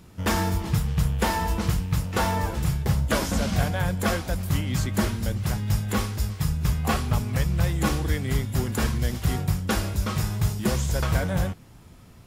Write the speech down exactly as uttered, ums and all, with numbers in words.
Jos sä tänään täytät viisikymmentä, anna mennä juuri niin kuin ennenkin. Jos sä tänään